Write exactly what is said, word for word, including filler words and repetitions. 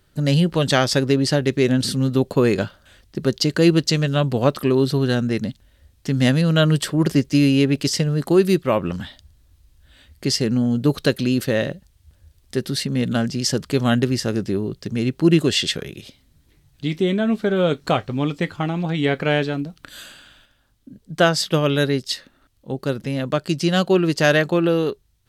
ਨਹੀਂ ਪਹੁੰਚਾ ਸਕਦੇ ਵੀ ਸਾਡੇ ਪੇਰੈਂਟਸ ਨੂੰ ਦੁੱਖ ਹੋਏਗਾ। ਅਤੇ ਬੱਚੇ ਕਈ ਬੱਚੇ ਮੇਰੇ ਨਾਲ ਬਹੁਤ ਕਲੋਜ਼ ਹੋ ਜਾਂਦੇ ਨੇ ਅਤੇ ਮੈਂ ਵੀ ਉਹਨਾਂ ਨੂੰ ਛੂਟ ਦਿੱਤੀ ਹੋਈ ਹੈ ਵੀ ਕਿਸੇ ਨੂੰ ਵੀ ਕੋਈ ਵੀ ਪ੍ਰੋਬਲਮ ਹੈ, ਕਿਸੇ ਨੂੰ ਦੁੱਖ ਤਕਲੀਫ ਹੈ ਅਤੇ ਤੁਸੀਂ ਮੇਰੇ ਨਾਲ ਜੀ ਸਦਕੇ ਵੰਡ ਵੀ ਸਕਦੇ ਹੋ ਅਤੇ ਮੇਰੀ ਪੂਰੀ ਕੋਸ਼ਿਸ਼ ਹੋਏਗੀ ਜੀ। ਅਤੇ ਇਹਨਾਂ ਨੂੰ ਫਿਰ ਘੱਟ ਮੁੱਲ 'ਤੇ ਖਾਣਾ ਮੁਹੱਈਆ ਕਰਾਇਆ ਜਾਂਦਾ? ਦਸ ਡਾਲਰ ਵਿੱਚ ਉਹ ਕਰਦੇ ਆ। ਬਾਕੀ ਜਿਨ੍ਹਾਂ ਕੋਲ ਵਿਚਾਰਿਆਂ ਕੋਲ